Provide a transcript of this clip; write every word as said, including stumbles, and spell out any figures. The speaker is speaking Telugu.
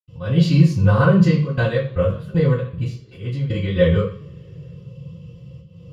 మనిషి స్నానం చేయకుండానే ప్రదర్శన ఇవ్వడానికి స్టేజి మీదకెళ్ళాడు.